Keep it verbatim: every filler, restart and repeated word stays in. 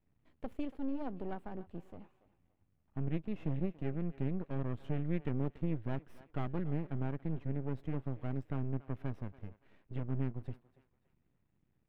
तफसील सुनिए अब्दुल्ला फारूकी से। अमेरिकी शहरी केविन किंग और ऑस्ट्रेलियाई टिमोथी वैक्स काबुल में अमेरिकन यूनिवर्सिटी ऑफ अफगानिस्तान में प्रोफेसर थे। जब उन्हें